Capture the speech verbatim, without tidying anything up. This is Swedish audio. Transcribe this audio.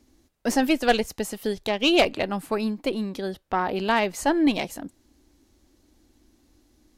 Och sen finns det väldigt specifika regler. De får inte ingripa i livesändningar exempelvis.